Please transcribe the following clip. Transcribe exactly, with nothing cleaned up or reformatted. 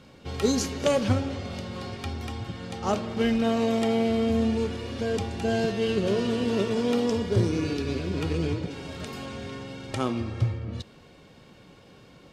इस तरह अपना मुक़द्दर हो गए हम।